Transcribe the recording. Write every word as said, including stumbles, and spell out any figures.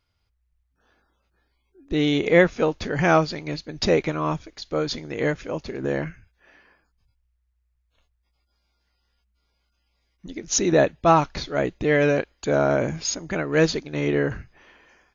the air filter housing has been taken off, exposing the air filter there. You can see that box right there, that uh, some kind of resonator